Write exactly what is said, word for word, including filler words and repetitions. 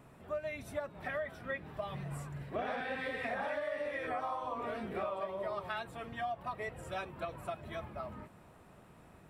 Bullies, you perish rig bums. Hey, hey, roll and go. Take your hands from your pockets and don't suck your thumb.